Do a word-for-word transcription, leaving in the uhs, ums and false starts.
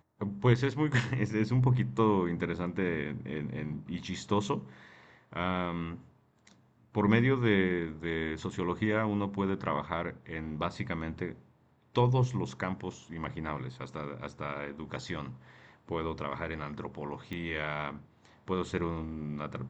Pues es muy, es, es un poquito interesante en- en- y chistoso. Am, por medio de, de sociología uno puede trabajar en básicamente todos los campos imaginables, hasta, hasta educación. Puedo trabajar en antropología, puedo ser un, atra-